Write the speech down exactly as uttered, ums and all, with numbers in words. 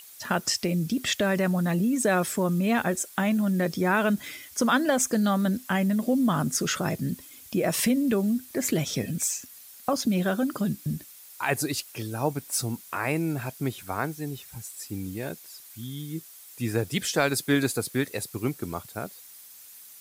hat den Diebstahl der Mona Lisa vor mehr als hundert Jahren zum Anlass genommen, einen Roman zu schreiben. Die Erfindung des Lächelns. Aus mehreren Gründen. Also ich glaube, zum einen hat mich wahnsinnig fasziniert, wie dieser Diebstahl des Bildes das Bild erst berühmt gemacht hat.